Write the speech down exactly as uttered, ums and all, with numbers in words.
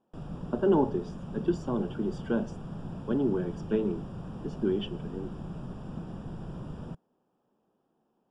But I noticed that you sounded really stressed when you were explaining the situation to him.